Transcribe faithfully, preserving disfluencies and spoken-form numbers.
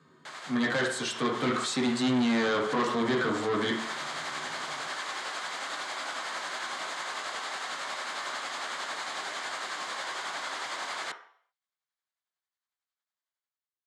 Мне кажется, что только в середине прошлого века в